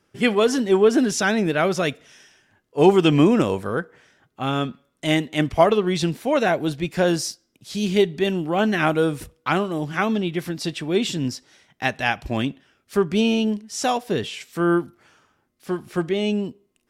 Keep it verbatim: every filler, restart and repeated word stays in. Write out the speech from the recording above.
It wasn't. It wasn't a signing that I was like over the moon over, um, and and part of the reason for that was because he had been run out of I don't know how many different situations at that point for being selfish, for for for being